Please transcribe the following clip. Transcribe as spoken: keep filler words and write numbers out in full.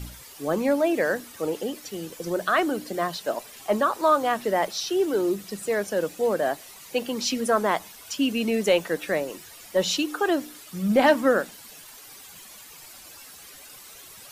One year later, twenty eighteen, is when I moved to Nashville. And not long after that, she moved to Sarasota, Florida, thinking she was on that T V news anchor train. Now, she could have never